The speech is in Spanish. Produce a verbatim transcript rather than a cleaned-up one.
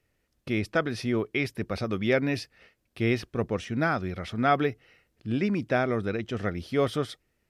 que estableció este pasado viernes que es proporcionado y razonable limitar los derechos religiosos